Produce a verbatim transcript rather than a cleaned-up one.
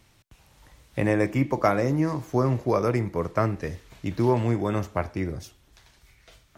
En el equipo caleño fue un jugador importante y tuvo muy buenos partidos.